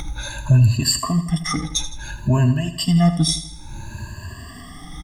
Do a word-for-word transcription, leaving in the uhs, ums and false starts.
and his compatriot were making up